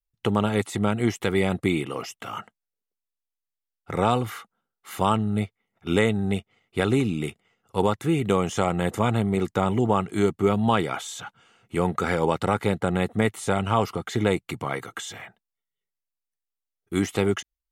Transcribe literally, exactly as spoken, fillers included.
loputtomana etsimään ystäviään piiloistaan. Ralph, Fanny, Lenni ja Lilli ovat vihdoin saaneet vanhemmiltaan luvan yöpyä majassa, jonka he ovat rakentaneet metsään hauskaksi leikkipaikakseen. Ystävyks